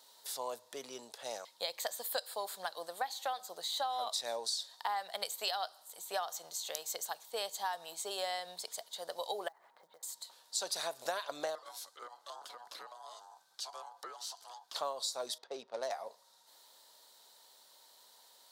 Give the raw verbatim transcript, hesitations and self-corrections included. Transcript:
Five billion pounds. Yeah, because that's the footfall from like all the restaurants, all the shops, hotels, um, and it's the arts. It's the arts industry. So it's like theatre, museums, et cetera. That were all left to just. So to have that amount to cast those people out.